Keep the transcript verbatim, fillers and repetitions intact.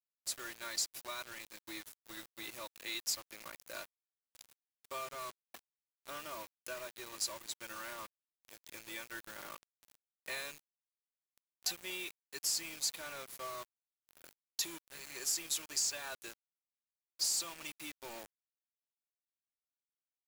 it's very nice and flattering that we've we we helped aid something like that. But um, I don't know. That ideal has always been around in, in the underground, and to me, it seems kind of um, too. It seems really sad that so many people